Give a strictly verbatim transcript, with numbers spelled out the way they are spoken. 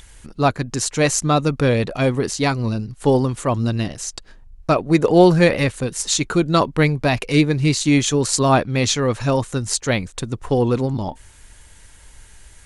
like a distressed mother bird over its youngling fallen from the nest. But with all her efforts, she could not bring back even his usual slight measure of health and strength to the poor little moth.